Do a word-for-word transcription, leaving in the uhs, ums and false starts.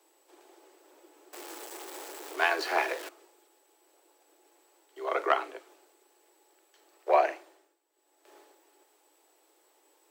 The man's had it. You ought to ground him. Why?